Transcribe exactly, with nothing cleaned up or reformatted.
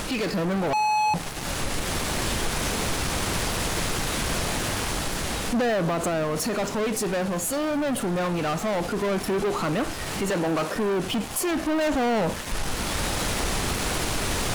뛰게 되는 거 같아요. 네, 맞아요. 제가 저희 집에서 쓰는 조명이라서 그걸 들고 가면 이제 뭔가 그 빛을 통해서